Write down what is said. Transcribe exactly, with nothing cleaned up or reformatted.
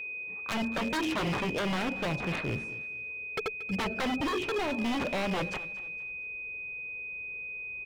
and efficiency in our processes. The completion of these audits